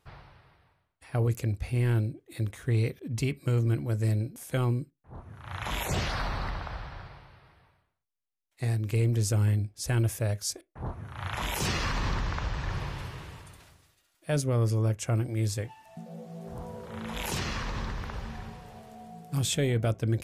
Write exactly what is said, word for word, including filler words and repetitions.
how we can pan and create deep movement within film and game design, sound effects, as well as electronic music. I'll show you about the